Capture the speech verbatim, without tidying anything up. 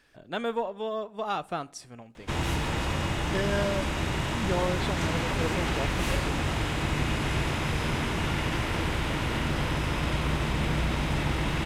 Nej, men vad, vad, vad är fantasy för någonting? Eh, jag känner det för första.